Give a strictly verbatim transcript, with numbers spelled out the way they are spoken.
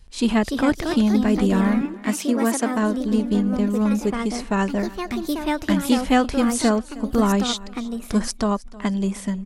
She had she caught had him by the arm as he was about leaving the room with his father, and he felt himself obliged to stop and listen.